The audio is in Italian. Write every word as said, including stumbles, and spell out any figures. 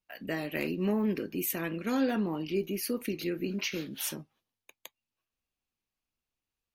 da Raimondo di Sangro alla moglie di suo figlio Vincenzo.